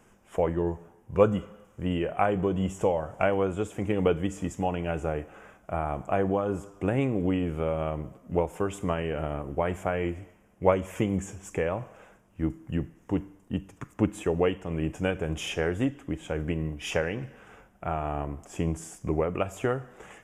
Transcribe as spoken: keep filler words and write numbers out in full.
for your body, the iBody store. I was just thinking about this this morning as I uh, I was playing with um, well, first my uh, Wi-Fi Wi-Things scale. You you put it puts your weight on the internet and shares it, which I've been sharing um, since the web last year.